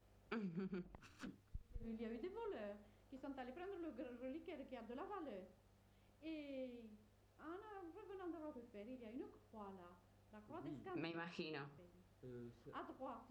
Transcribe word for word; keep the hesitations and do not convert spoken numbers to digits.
Il y a eu des voleurs qui sont allés prendre le reliquaire qui a de la valeur. Et en revenant de la rue, il y a une croix là, la croix oui. des Scandinaves. Me imagino. À droite.